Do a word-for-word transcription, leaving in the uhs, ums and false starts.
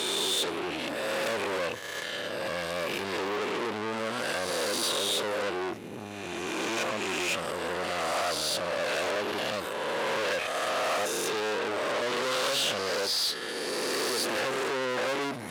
ever uh, in the European and also contribution of so everything so all the